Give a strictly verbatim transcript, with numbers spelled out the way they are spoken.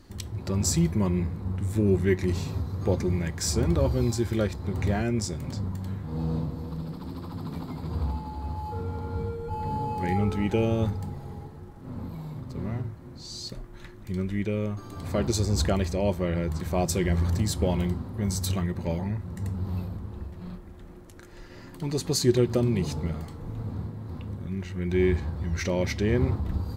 dann sieht man, wo wirklich Bottlenecks sind, auch wenn sie vielleicht nur klein sind. Aber hin und wieder... Warte mal. So. Hin und wieder fällt es uns gar nicht auf, weil halt die Fahrzeuge einfach despawnen, wenn sie zu lange brauchen. Und das passiert halt dann nicht mehr. Und wenn die im Stau stehen,